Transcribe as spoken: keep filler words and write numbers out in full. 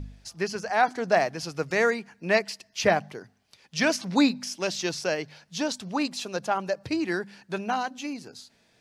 This is after that. This is the very next chapter. Just weeks, let's just say, just weeks from the time that Peter denied Jesus.